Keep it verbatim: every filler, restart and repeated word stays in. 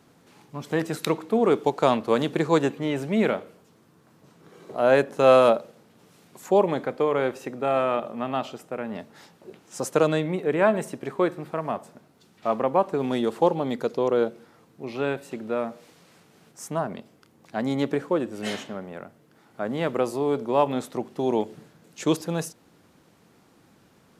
Потому что эти структуры по Канту, они приходят не из мира, а это формы, которые всегда на нашей стороне. Со стороны реальности приходит информация, а обрабатываем мы ее формами, которые уже всегда с нами. Они не приходят из внешнего мира. Они образуют главную структуру чувственности.